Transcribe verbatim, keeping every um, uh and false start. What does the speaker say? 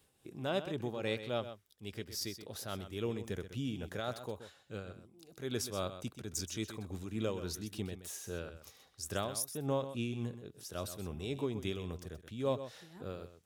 Najprej bova rekla nekaj besed o sami delovni terapiji, na kratko. Prejle sva tik pred začetkom govorila o razliki med zdravstveno in zdravstveno nego in delovno terapijo.